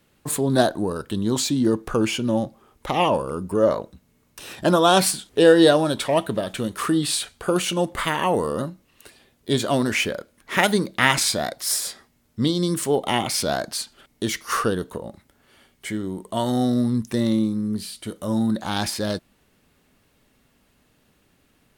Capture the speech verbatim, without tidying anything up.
powerful network, and you'll see your personal power grow. And the last area I want to talk about to increase personal power is ownership. Having assets, meaningful assets, is critical. To own things, to own assets.